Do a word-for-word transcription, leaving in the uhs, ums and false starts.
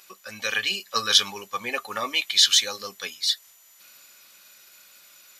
endarrerir el desenvolupament econòmic i social del país.